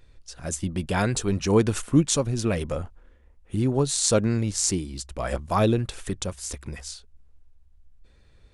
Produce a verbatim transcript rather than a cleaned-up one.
As he began to enjoy the fruits of his labor, he was suddenly seized by a violent fit of sickness.